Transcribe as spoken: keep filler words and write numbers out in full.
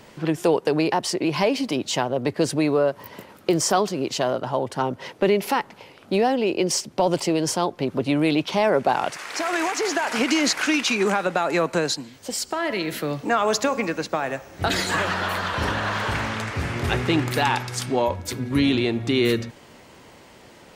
People who thought that we absolutely hated each other because we were insulting each other the whole time. But in fact, you only ins bother to insult people you really care about. Tell me, what is that hideous creature you have about your person? It's a spider, you fool. No, I was talking to the spider. I think that's what really endeared